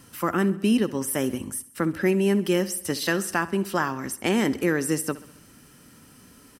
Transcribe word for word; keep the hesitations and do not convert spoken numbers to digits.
For unbeatable savings, from premium gifts to show-stopping flowers and irresistible...